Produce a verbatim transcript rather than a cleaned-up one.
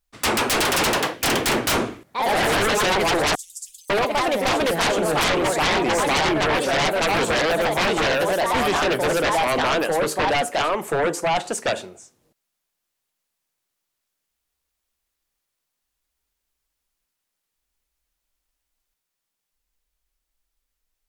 Visit us online at source code dot com forward slash discussions.